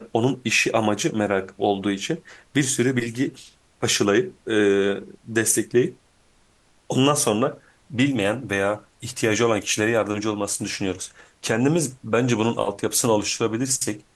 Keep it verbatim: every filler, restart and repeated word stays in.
Onun işi amacı merak olduğu için bir sürü bilgi aşılayıp e, destekleyip ondan sonra bilmeyen veya ihtiyacı olan kişilere yardımcı olmasını düşünüyoruz. Kendimiz bence bunun altyapısını oluşturabilirsek